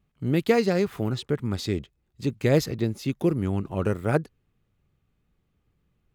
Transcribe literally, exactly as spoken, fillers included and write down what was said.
مےٚ کیٛاز آیہ فونس پٮ۪ٹھ مسیج ز گیس ایجنسی کوٚر میون آرڈر رد؟